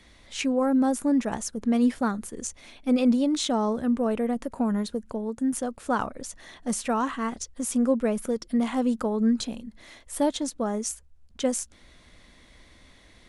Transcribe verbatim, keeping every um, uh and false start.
She wore a muslin dress with many flounces, an Indian shawl embroidered at the corners with gold and silk flowers, a straw hat, a single bracelet, and a heavy golden chain, such as was just